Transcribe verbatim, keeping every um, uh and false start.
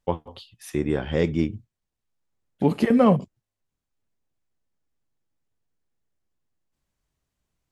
rock, seria reggae. Por que não?